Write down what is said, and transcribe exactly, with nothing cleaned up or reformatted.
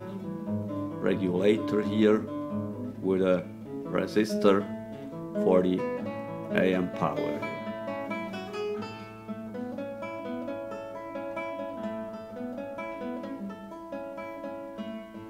regulator here with a resistor for the A M power.